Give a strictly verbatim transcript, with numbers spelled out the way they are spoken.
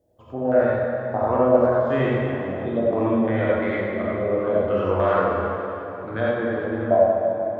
Ας πούμε, τα χρόνια μεταξύ είναι πολύ ωραία γιατί το ζευγάρι βλέπει και λοιπά.